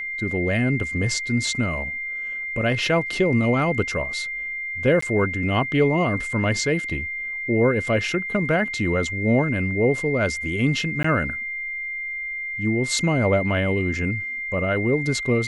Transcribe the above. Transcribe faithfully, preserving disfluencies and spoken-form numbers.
through the land of mist and snow. But I shall kill no albatross. Therefore do not be alarmed for my safety, or if I should come back to you as worn and woeful as the Ancient Mariner. You will smile at my illusion, but I will disclose